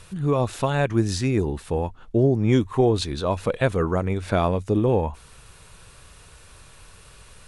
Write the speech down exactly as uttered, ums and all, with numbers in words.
who are fired with zeal for all new causes are forever running afoul of the law.